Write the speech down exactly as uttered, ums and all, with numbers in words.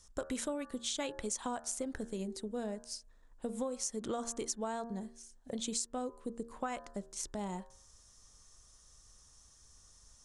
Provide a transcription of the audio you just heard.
But before he could shape his heart's sympathy into words, her voice had lost its wildness, and she spoke with the quiet of despair.